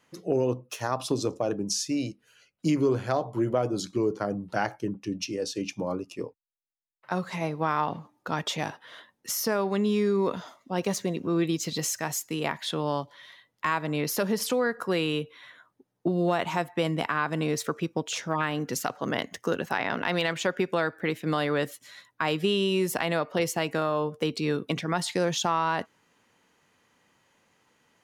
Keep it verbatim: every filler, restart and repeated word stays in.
oral capsules of vitamin C, it will help revive those glutathione back into G S H molecule. Okay, wow. Gotcha. So when you, well, I guess we need, we need to discuss the actual avenues. So historically, what have been the avenues for people trying to supplement glutathione? I mean, I'm sure people are pretty familiar with I Vs. I know a place I go, they do intramuscular shot.